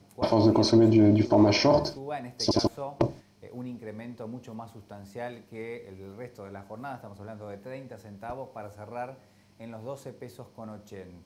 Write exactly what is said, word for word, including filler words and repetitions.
à force de consommer du, du format short. Un incremento mucho más sustancial que el resto de la jornada, estamos hablando de treinta centavos para cerrar en los doce pesos con ochenta.